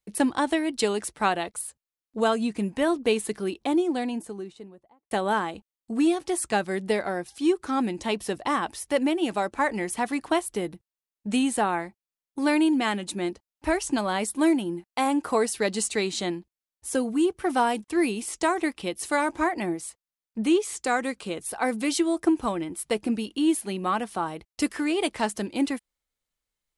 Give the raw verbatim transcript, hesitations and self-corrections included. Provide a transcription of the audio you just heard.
some other Agilix products. While you can build basically any learning solution with X L I, we have discovered there are a few common types of apps that many of our partners have requested. These are learning management, personalized learning, and course registration. So we provide three starter kits for our partners. These starter kits are visual components that can be easily modified to create a custom interface